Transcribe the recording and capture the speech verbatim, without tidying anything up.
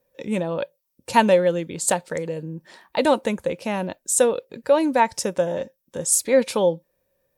you know, can they really be separated? And I don't think they can. So going back to the the spiritual